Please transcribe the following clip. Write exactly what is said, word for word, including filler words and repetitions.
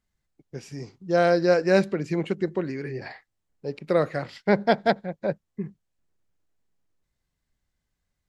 Pues sí, ya, ya, ya desperdicié mucho tiempo libre ya. Hay que trabajar.